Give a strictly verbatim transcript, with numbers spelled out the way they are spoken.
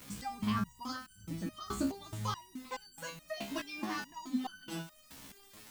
don't have fun. It's impossible to find fancy fit when you have no fun.